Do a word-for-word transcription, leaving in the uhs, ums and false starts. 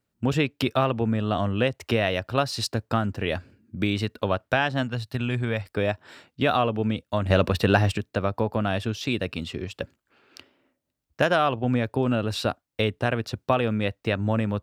Musiikkialbumilla on letkeä ja klassista countrya. Biisit ovat pääsääntöisesti lyhyehköjä ja albumi on helposti lähestyttävä kokonaisuus siitäkin syystä. Tätä albumia kuunnellessa ei tarvitse paljon miettiä monimut,